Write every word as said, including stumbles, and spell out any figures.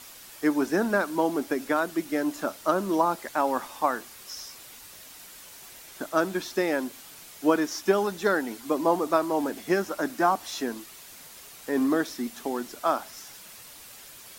It was in that moment that God began to unlock our hearts, to understand what is still a journey, but moment by moment, his adoption and mercy towards us.